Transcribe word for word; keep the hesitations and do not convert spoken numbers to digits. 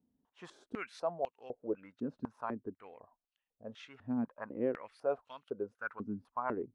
She stood somewhat awkwardly just inside the door, and she had an air of self confidence that was inspiring.